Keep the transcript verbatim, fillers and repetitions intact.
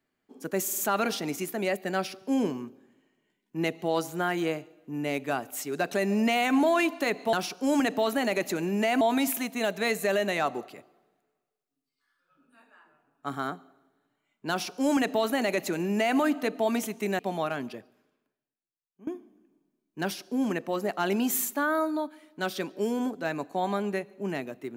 za taj savršeni sistem jeste naš um. Ne poznaje negaciju. Dakle, nemojte, po... naš um ne poznaje negaciju, ne pomisliti na dve zelene jabuke. Aha. Naš um ne poznaje negaciju, nemojte pomisliti na pomoranđe. Hm? Naš um ne poznaje, ali mi stalno našem umu dajemo komande u negativno.